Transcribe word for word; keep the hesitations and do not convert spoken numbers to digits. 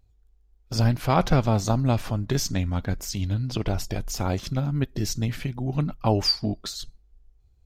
Sein Vater war Sammler von Disney-Magazinen, so dass der Zeichner mit Disney-Figuren aufwuchs.